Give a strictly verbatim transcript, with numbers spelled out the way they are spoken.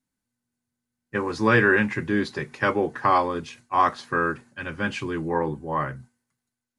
It was later introduced at Keble College, Oxford, and eventually worldwide.